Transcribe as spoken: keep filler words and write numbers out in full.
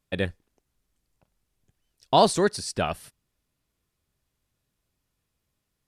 all sorts of stuff.